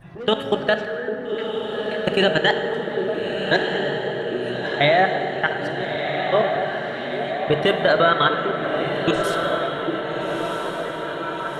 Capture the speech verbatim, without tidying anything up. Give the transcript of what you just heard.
تدخل تدخل كده بدأت الحياة تحت بتبدأ بقى مع